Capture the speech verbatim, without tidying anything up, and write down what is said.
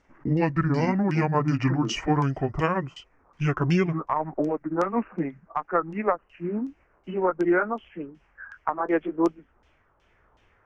O Adriano e a Maria de Lourdes foram encontrados? E a Camila? O Adriano sim, a Camila sim, e o Adriano sim. A Maria de Lourdes